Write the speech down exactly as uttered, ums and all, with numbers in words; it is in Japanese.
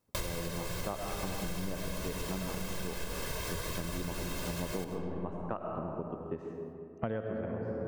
また簡単にやって何の話をさんじまとめたと思いますかとのことです。ありがとうございます。